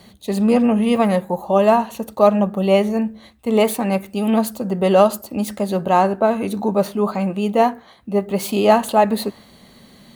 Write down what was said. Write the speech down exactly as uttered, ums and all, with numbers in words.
čezmerno uživanje alkohola, sladkorno bolezen, telesna neaktivnost, debelost, nizka izobrazba, izguba sluha in vida, depresija, slabi